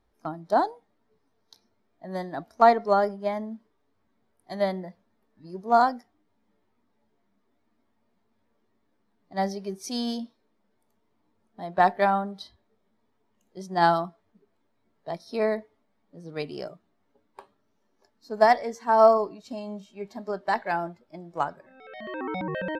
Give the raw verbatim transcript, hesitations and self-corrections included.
gone done. And then apply to blog again. And then view blog. And as you can see, my background is now back here is the radio. So that is how you change your template background in Blogger.